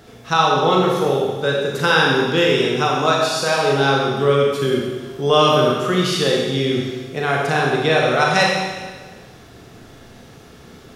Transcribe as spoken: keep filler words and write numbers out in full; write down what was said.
how wonderful that the time would be and how much Sally and I would grow to love and appreciate you in our time together. I had